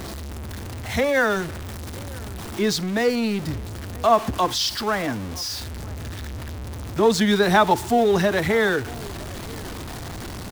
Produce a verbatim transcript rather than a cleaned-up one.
Hair is made up of strands. Those of you that have a full head of hair,